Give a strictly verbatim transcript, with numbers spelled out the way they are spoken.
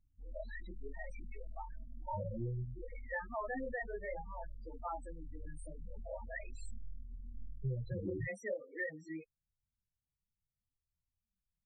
本来就不太去酒吧。哦，对，然后但是在这边的话，酒吧真的就跟生活挂在一起。对，所以还是有认识。